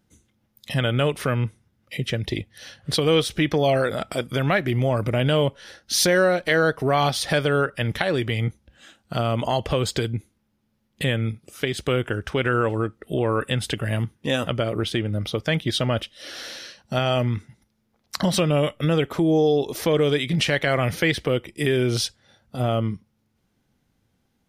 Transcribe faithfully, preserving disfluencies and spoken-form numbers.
and a note from H M T. And so those people are, uh, there might be more, but I know Sarah, Eric, Ross, Heather, and Kylie Bean um, all posted in Facebook or Twitter or or Instagram yeah. about receiving them. So thank you so much. Um, also, no, another cool photo that you can check out on Facebook is um,